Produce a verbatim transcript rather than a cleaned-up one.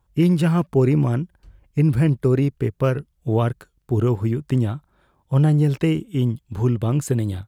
ᱤᱧ ᱡᱟᱦᱟᱸ ᱯᱚᱨᱤᱢᱟᱱ ᱤᱱᱵᱷᱮᱱᱴᱚᱨᱤ ᱯᱮᱯᱟᱨ ᱳᱣᱟᱨᱠ ᱯᱩᱨᱟᱹᱣ ᱦᱩᱭᱩᱜ ᱛᱤᱧᱟᱹ ᱚᱱᱟ ᱧᱮᱞᱛᱮ ᱤᱧ ᱵᱷᱩᱞ ᱵᱟᱝ ᱥᱟᱱᱟᱧᱟ ᱾